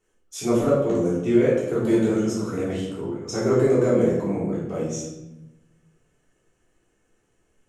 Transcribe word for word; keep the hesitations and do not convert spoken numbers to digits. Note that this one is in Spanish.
Si no fuera por lo del Tíbet, creo que yo también escogería México, güey. O sea, creo que no cambiaría como el país.